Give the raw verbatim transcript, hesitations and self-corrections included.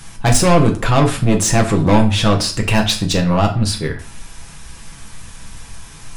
I saw that Kauf made several long shots to catch the general atmosphere.